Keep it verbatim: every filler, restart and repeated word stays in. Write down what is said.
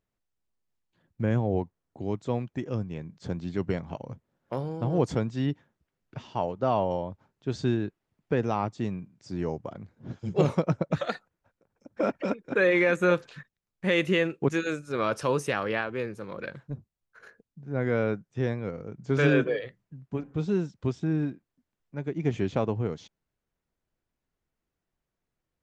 没有，我国中第二年成绩就变好了，然后我哦，成绩好到哦，就是被拉进资优班。哇，这一个是黑天，我就是什么丑小鸭变什么的。那个天鹅就对对是对，不不是不是那个一个学校都会有